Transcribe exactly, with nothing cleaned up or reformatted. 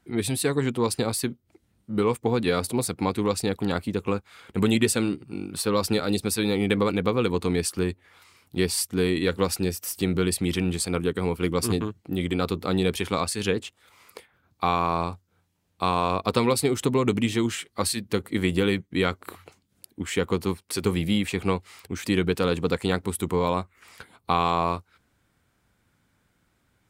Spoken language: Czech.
myslím si jako, že to vlastně asi bylo v pohodě, já z toho se pamatuju vlastně jako nějaký takhle, nebo nikdy jsem se vlastně, ani jsme se někdy nebavili o tom, jestli, jestli jak vlastně s tím byli smířeni, že se narodil jako homofilik, vlastně mm-hmm. nikdy na to ani nepřišla asi řeč. A, a, a tam vlastně už to bylo dobrý, že už asi tak i viděli, jak už jako to, se to vyvíjí všechno, už v té době ta léčba taky nějak postupovala. A